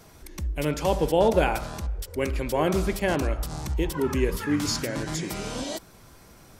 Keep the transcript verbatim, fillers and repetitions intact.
And on top of all that, when combined with the camera, it will be a three D scanner too.